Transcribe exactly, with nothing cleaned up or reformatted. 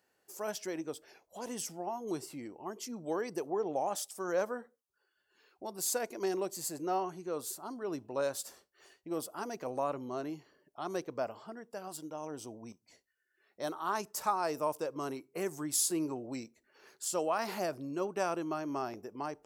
frustrated. He goes, what is wrong with you? Aren't you worried that we're lost forever? Well, the second man looks and says, no. He goes, I'm really blessed. He goes, I make a lot of money. I make about one hundred thousand dollars a week. And I tithe off that money every single week. So I have no doubt in my mind that my